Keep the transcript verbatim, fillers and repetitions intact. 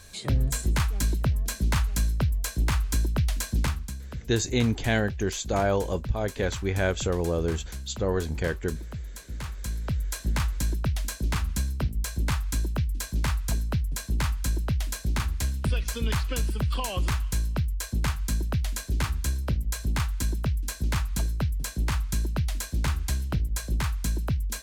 This in-character style of podcast, we have several others. Star Wars in Character. Sex and expensive cars.